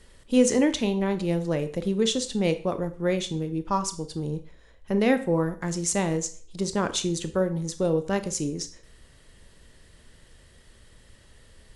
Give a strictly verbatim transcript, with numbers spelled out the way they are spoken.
He has entertained an idea of late that he wishes to make what reparation may be possible to me, and therefore, as he says, he does not choose to burden his will with legacies,